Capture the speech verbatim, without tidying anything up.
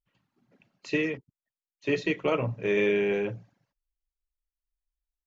Sí, sí, sí, claro. Eh,